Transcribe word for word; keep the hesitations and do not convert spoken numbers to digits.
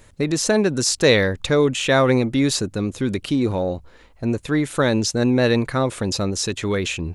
They descended the stair, Toad shouting abuse at them through the keyhole, and the three friends then met in conference on the situation.